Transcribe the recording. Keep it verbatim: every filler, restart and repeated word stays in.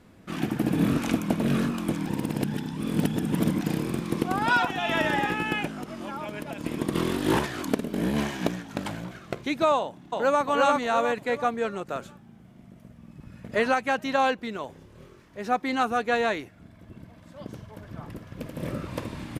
Kiko, prueba con la mía a ver qué cambios notas. Es la que ha tirado el pino. Esa pinaza que hay ahí.